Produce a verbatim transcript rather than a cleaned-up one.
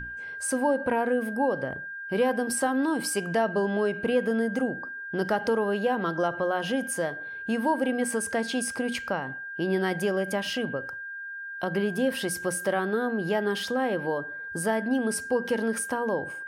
Свой прорыв года. Рядом со мной всегда был мой преданный друг, на которого я могла положиться и вовремя соскочить с крючка и не наделать ошибок. Оглядевшись по сторонам, я нашла его за одним из покерных столов.